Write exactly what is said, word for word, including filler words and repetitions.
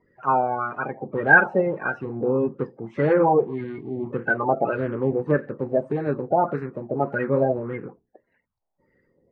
a, a recuperarse haciendo pues pusheo y, y intentando matar al enemigo, ¿cierto? Pues ya estoy en el desventaja, pues intento matar igual al enemigo.